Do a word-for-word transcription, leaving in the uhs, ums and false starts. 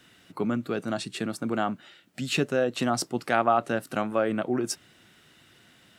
komentujete naši činnost nebo nám píšete, či nás potkáváte v tramvaji, na ulici.